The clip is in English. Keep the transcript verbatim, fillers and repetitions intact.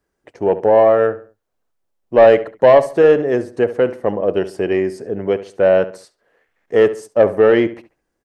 to a bar. Like, Boston is different from other cities in which that it's a very